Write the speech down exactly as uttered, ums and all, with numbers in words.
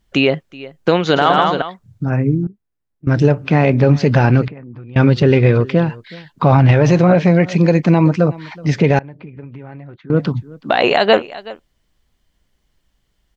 है। तुम सुनाओ सुनाओ। भाई मतलब क्या एकदम से गानों के दुनिया में चले गए हो क्या? कौन है वैसे तुम्हारा फेवरेट सिंगर इतना मतलब जिसके गानों के एकदम दीवाने हो चुके हो तुम? भाई अगर